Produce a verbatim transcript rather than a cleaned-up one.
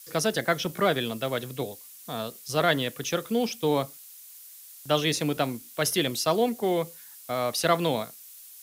сказать, а как же правильно давать в долг? А, Заранее подчеркну, что даже если мы там постелим соломку, все равно